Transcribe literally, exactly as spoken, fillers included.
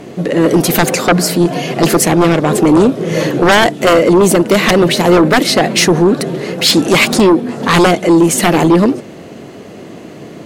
انتفاضة الخبز في ألف وتسعمائة وأربعة وثمانين، والميزة نتاعها انه باش يعطيو برشا شهود باش يحكيو على اللي صار عليهم.